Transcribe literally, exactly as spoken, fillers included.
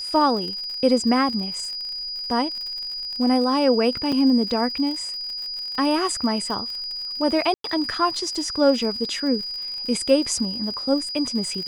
Folly, it is madness. But, when I lie awake by him in the darkness, I ask myself whether any unconscious disclosure of the truth escapes me in the close intimacy